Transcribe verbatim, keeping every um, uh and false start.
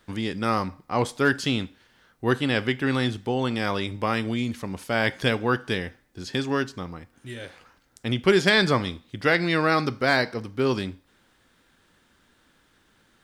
Vietnam. I was thirteen, working at Victory Lane's bowling alley, buying weed from a fag that worked there. This is his words, not mine. Yeah. And he put his hands on me. He dragged me around the back of the building.